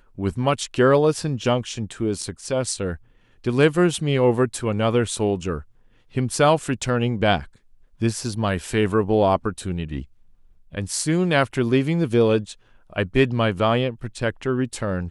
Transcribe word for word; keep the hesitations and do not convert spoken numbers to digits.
with much garrulous injunction to his successor, delivers me over to another soldier, himself returning back. This is my favorable opportunity. And soon after leaving the village, I bid my valiant protector return,